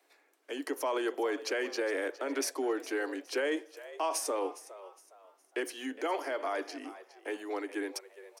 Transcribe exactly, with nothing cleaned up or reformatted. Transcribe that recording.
And you can follow your boy J J at underscore Jeremy J. Also, if you don't have I G and you want to get into